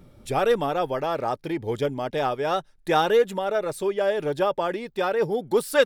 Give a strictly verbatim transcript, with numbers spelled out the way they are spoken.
જ્યારે મારા વડા રાત્રિભોજન માટે આવ્યા ત્યારે જ મારા રસોઈયાએ રજા પાડી ત્યારે હું ગુસ્સે